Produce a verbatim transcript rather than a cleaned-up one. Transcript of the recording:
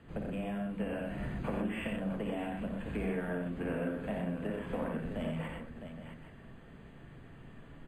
and uh, pollution of the atmosphere and, uh, and this sort of thing.